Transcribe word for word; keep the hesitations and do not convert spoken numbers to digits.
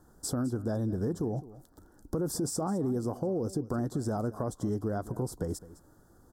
concerns of that individual, but of society as a whole as it branches out across geographical space.